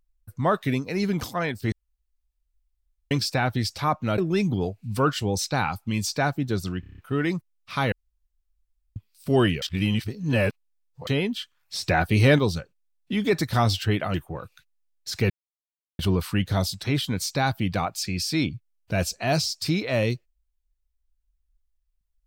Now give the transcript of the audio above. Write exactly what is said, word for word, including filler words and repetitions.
marketing, and even client-facing. Staffy's top-notch bilingual virtual staff means Staffy does the recruiting, hire for you. Did you need change? Staffy handles it. You get to concentrate on your work. Schedule a free consultation at staffy dot c c. That's S T A